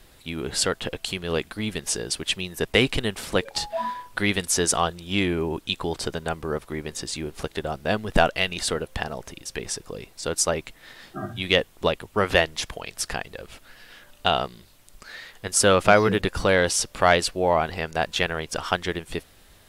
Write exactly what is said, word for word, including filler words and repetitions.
you start to accumulate grievances, which means that they can inflict grievances on you equal to the number of grievances you inflicted on them without any sort of penalties, basically. So it's like you get like revenge points, kind of. Um, and so if I were to declare a surprise war on him, that generates one hundred